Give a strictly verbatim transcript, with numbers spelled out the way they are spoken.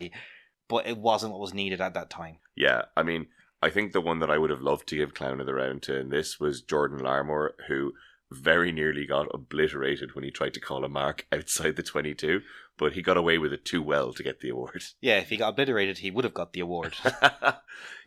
but it wasn't what was needed at that time. Yeah, I mean, I think the one that I would have loved to give Clown of the Round to in this was Jordan Larmour, who very nearly got obliterated when he tried to call a mark outside the twenty-two, but he got away with it too well to get the award. Yeah, if he got obliterated, he would have got the award.